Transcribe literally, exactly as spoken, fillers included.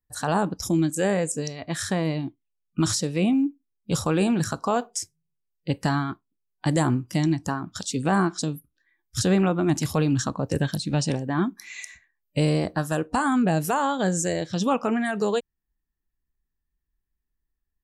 התחלה בתחום הזה זה איך מחשבים יכולים לחקות את האדם, כן, את החשיבה. עכשיו מחשבים לא באמת יכולים לחקות את החשיבה של האדם, אבל פעם בעבר אז חשבו על כל מיני אלגוריתמים